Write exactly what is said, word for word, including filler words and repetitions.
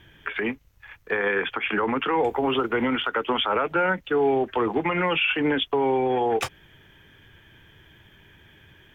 ε, στο χιλιόμετρο. Ο κόμβος Δαρδενίου είναι στα εκατόν σαράντα και ο προηγούμενος είναι στο